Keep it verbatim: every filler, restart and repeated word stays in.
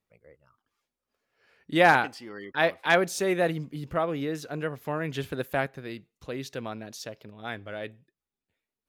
right now. Yeah, I, can see where you're I, I would say that he, he probably is underperforming just for the fact that they placed him on that second line. But I,